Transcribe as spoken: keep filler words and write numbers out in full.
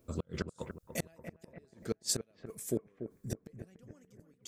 of literature. And I think that is a good setup for the. And I don't want to give away